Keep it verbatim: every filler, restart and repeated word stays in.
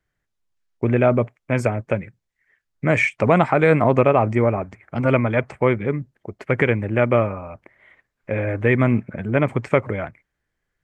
كل لعبه بتتنازع عن التانيه. ماشي. طب انا حاليا اقدر العب دي والعب دي. انا لما لعبت فايف ام كنت فاكر ان اللعبه آه، دايما اللي انا كنت فاكره يعني